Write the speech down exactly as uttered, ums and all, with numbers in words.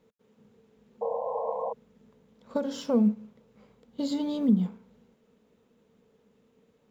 хорошо извини меня